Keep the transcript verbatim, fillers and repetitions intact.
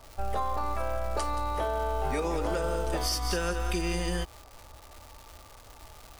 Your love is stuck in